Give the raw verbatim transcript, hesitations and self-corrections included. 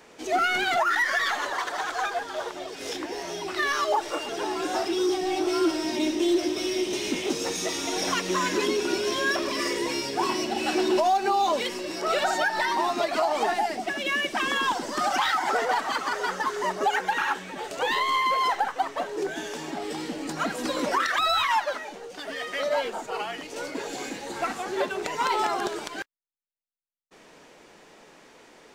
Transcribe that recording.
Oh no! You, you oh my god!